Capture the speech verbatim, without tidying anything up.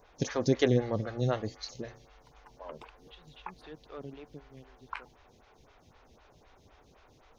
Зрехал ты, Кельвин Морган, не надо их пострелять. Зачем цвет орлей поменяли где-то?